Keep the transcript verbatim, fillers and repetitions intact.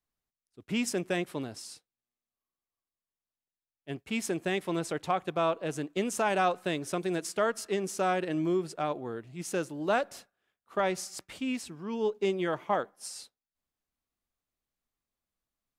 So peace and thankfulness. And peace and thankfulness are talked about as an inside-out thing, something that starts inside and moves outward. He says, let Christ's peace rule in your hearts.